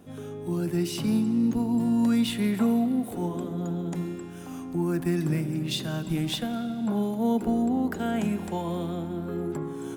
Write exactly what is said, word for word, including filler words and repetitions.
我的心不为水融化，我的泪沙片上抹不开花。